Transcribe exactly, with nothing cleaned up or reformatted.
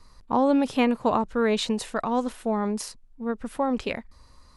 All the mechanical operations for all the forms were performed here.